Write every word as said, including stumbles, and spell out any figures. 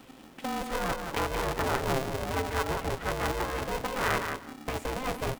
พี่สมัครแต่ทางตลอดนี้ยังทำไม่ถึงขั้นนั้นเลยไม่ต้องหาไปซื้อให้เสร็จ